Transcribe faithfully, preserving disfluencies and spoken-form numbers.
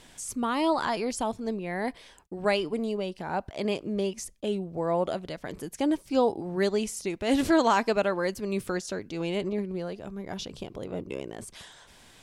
Smile at yourself in the mirror right when you wake up, and it makes a world of difference. It's going to feel really stupid, for lack of better words, when you first start doing it, and you're going to be like, oh my gosh, I can't believe I'm doing this.